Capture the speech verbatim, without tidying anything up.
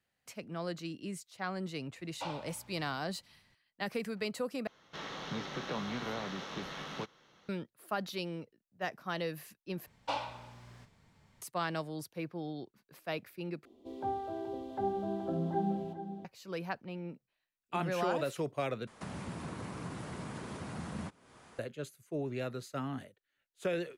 technology is challenging traditional espionage. Now, Keith, we've been talking about fudging that kind of inf- spy novels, people fake fingerprints actually happening in I'm real sure life? That's all part of the that just to fall the other side. So